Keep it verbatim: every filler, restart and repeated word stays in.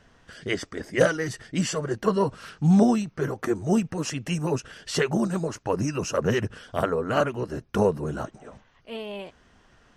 especiales y sobre todo muy pero que muy positivos, según hemos podido saber a lo largo de todo el año. Eh,